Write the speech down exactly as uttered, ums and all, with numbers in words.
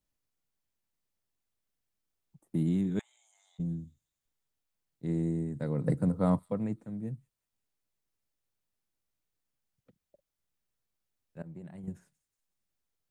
Sí, oye, eh, ¿te acordás cuando jugábamos Fortnite también? También años.